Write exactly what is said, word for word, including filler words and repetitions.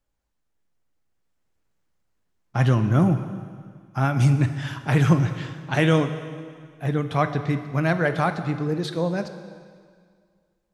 I don't know. I mean, I don't I don't I don't talk to peop whenever I talk to people, they just go, "That's"